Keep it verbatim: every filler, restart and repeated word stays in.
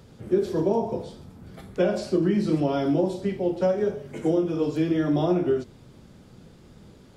It's for vocals. That's the reason why most people tell you, go into those in-ear monitors.